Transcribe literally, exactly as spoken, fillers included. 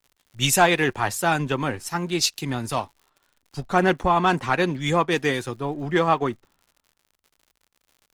미사일을 발사한 점을 상기시키면서 북한을 포함한 다른 위협에 대해서도 우려하고 있다.